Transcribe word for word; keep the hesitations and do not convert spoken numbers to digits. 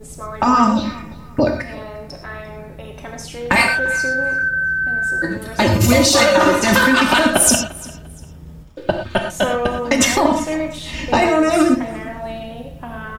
Smelling um, look. And I'm a chemistry I, student, and this is the University I wish I had a different answer. So I don't, research I don't know. primarily uh,